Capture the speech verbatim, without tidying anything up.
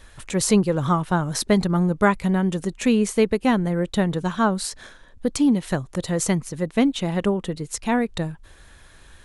After a singular half-hour spent among the bracken under the trees, they began their return to the house, but Tina felt that her sense of adventure had altered its character.